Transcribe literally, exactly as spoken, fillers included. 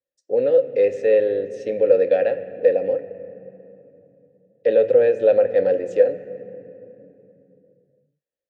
Uno es el símbolo de Gaara, del amor. El otro es la marca de maldición.